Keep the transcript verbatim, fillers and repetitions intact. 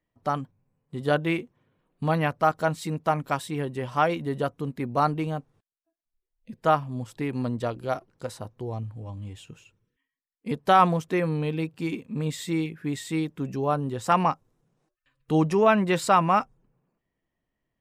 tan. Jadi menyatakan sintan kasih je hai je jatun ti bandingat. Kita mesti menjaga kesatuan huang Yesus. Kita mesti memiliki misi, visi, tujuan je sama. Tujuan je sama